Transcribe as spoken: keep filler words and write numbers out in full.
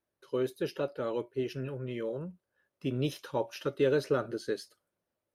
Größte Stadt der Europäischen Union, die nicht Hauptstadt ihres Landes ist.